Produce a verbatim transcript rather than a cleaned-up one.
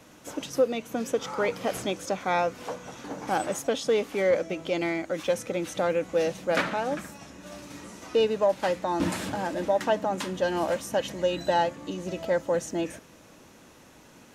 which is what makes them such great pet snakes to have, uh, especially if you're a beginner or just getting started with reptiles. Baby ball pythons um, and ball pythons in general are such laid back, easy to care for snakes.